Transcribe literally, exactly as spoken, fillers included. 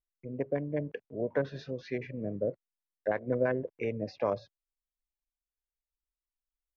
Independent Voters Association member Ragnvald A. Nestos.